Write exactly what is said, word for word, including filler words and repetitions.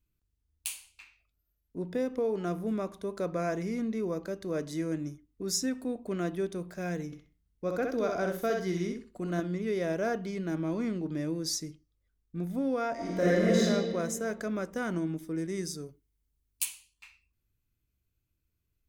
Upepo unavuma kutoka bahari Hindi wakati wa jioni. Usiku kuna joto kali. Wakati wa alfajiri kuna milio ya radi na mawingu meusi. Mvua itanyesha kwa saa kama tano mfululizo.